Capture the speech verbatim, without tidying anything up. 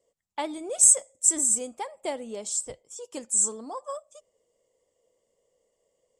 Allen-is ttezzint am teryact, tikkelt ẓelmeḍ.